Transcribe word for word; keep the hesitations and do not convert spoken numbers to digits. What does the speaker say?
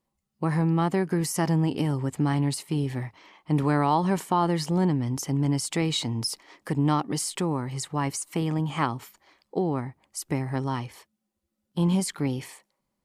where her mother grew suddenly ill with miner's fever, and where all her father's liniments and ministrations could not restore his wife's failing health or spare her life. In his grief,